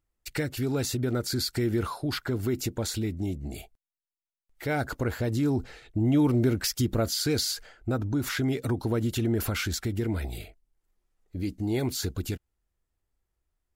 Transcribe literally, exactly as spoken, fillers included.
как вела себя нацистская верхушка в эти последние дни. Как проходил Нюрнбергский процесс над бывшими руководителями фашистской Германии. Ведь немцы потерпели